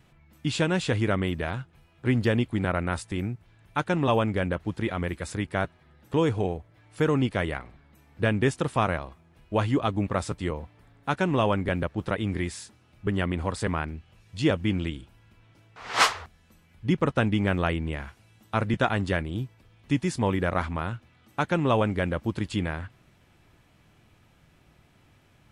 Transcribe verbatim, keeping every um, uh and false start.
Isyana Shahira Meida, Rinjani Kwinara-Nastin, akan melawan ganda putri Amerika Serikat, Chloe Ho, Veronica Yang, dan Dexter Farrell, Wahyu Agung Prasetyo, akan melawan ganda putra Inggris, Benjamin Horseman, Jia Bin Lee. Di pertandingan lainnya, Ardita Anjani, Titis Maulida Rahma, akan melawan ganda putri Cina,